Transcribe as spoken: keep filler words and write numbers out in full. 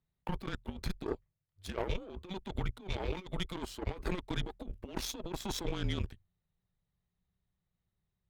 ଭାରତରେ କଥିତ ଯେ ଆମ ଅଦାଲତଗୁଡ଼ିକ ମାମଲାଗୁଡ଼ିକର ସମାଧାନ କରିବାକୁ ବର୍ଷ ବର୍ଷ ସମୟ ନିଅନ୍ତି।